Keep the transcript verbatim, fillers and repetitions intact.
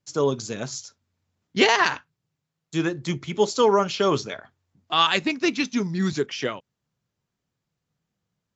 still exist? Yeah. Do that? Do people still run shows there? Uh, I think they just do music shows.